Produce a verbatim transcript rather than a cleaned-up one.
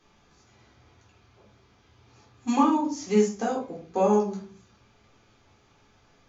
мау звезда упала